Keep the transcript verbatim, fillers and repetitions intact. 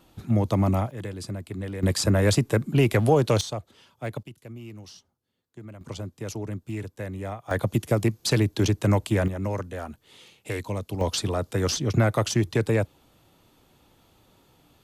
muutamana edellisenäkin neljänneksenä. Ja sitten liikevoitoissa aika pitkä miinus, kymmenen prosenttia suurin piirtein, ja aika pitkälti selittyy sitten Nokian ja Nordean heikolla tuloksilla, että jos, jos nämä kaksi yhtiötä jättää